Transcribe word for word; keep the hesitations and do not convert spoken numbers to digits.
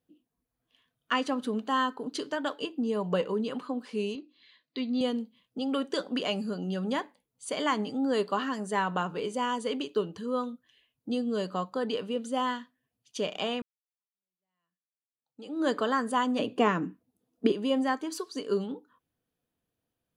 Ai trong chúng ta cũng chịu tác động ít nhiều bởi ô nhiễm không khí. Tuy nhiên, những đối tượng bị ảnh hưởng nhiều nhất sẽ là những người có hàng rào bảo vệ da dễ bị tổn thương, như người có cơ địa viêm da, trẻ em. Những người có làn da nhạy cảm, bị viêm da tiếp xúc dị ứng,